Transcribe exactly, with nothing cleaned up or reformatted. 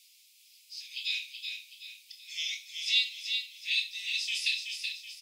C'est vrai, vrai, vrai, vrai. Cousine, cousine, des succès, succès, succès.